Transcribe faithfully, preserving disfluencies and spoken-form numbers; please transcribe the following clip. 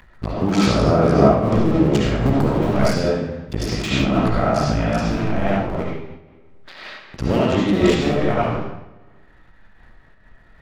A púšťa práve západu lúčia okolo lese, kde si všímam krásne jasné a jakory. Dôležitejšie viaľ